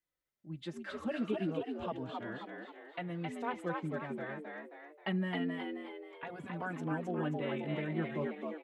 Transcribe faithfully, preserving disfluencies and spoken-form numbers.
we just we couldn't just get you a publisher. And then we and stopped then we working stopped together. together. And then, and then I was in Barnes and Noble one day, and there your book